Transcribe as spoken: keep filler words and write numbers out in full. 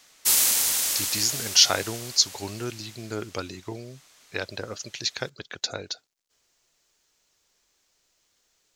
Die diesen Entscheidungen zugrunde liegende Überlegungen werden der Öffentlichkeit mitgeteilt.